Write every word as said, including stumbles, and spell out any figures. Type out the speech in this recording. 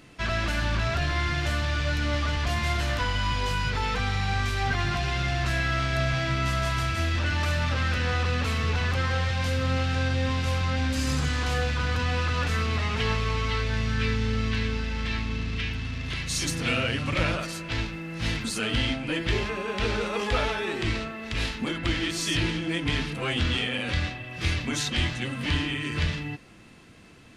Сестра и брат, взаимной верой, мы были сильными вдвойне, мы шли к любви.